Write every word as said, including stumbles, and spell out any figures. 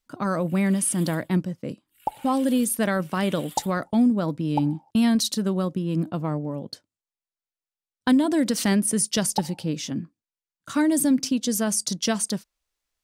our awareness and our empathy, qualities that are vital to our own well-being and to the well-being of our world. Another defense is justification. Carnism teaches us to justify